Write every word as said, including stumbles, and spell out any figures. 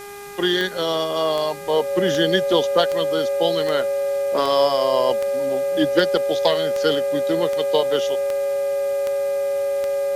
при, а, при жените успяхме да изпълним а, и двете поставени цели, които имахме. Това беше